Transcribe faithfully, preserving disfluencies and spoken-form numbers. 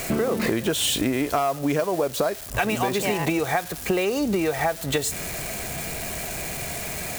Really? You just um, we have a website. I mean, obviously, yeah. do you have to play? Do you have to just